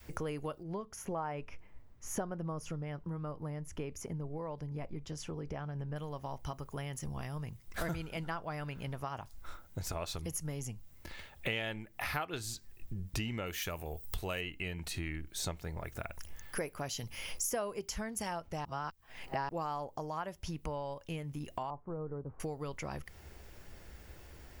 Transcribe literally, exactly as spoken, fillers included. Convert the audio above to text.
What looks like some of the most rem- remote landscapes in the world, and yet you're just really down in the middle of all public lands in Wyoming. Or I mean, and not Wyoming, in Nevada. That's awesome. It's amazing. And how does Demo Shovel play into something like that? Great question. So it turns out that, uh, that while a lot of people in the off-road or the four-wheel drive